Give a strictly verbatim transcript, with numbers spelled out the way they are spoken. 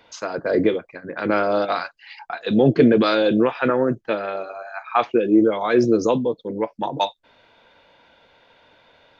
هتعجبك يعني. انا ممكن نبقى نروح انا وانت حفلة دي لو عايز نظبط ونروح مع بعض.